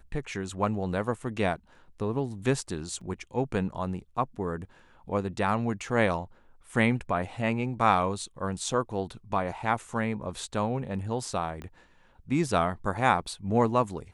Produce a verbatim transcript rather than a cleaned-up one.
pictures one will never forget, the little vistas which open on the upward or the downward trail, framed by hanging boughs or encircled by a half frame of stone and hillside. These are, perhaps, more lovely.